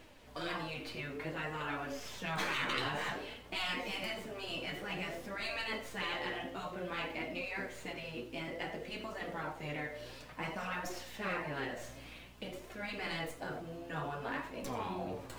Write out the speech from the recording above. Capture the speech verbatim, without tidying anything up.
on YouTube because I thought I was so fabulous. And it is me. It's like a three-minute set at an open mic at New York City in, at the People's Improv Theater. I thought I was fabulous. It's three minutes of no one laughing. Oh.